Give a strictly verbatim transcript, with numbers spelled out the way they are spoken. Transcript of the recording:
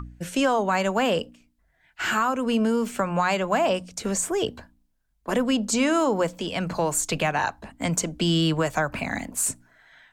feel wide awake. How do we move from wide awake to asleep? What do we do with the impulse to get up and to be with our parents?